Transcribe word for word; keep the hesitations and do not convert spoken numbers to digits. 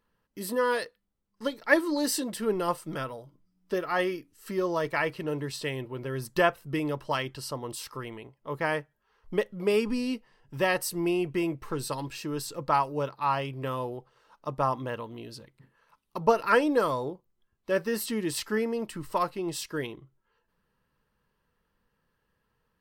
is not, like, I've listened to enough metal that I feel like I can understand when there is depth being applied to someone screaming, okay? M- maybe that's me being presumptuous about what I know about metal music. But I know that this dude is screaming to fucking scream.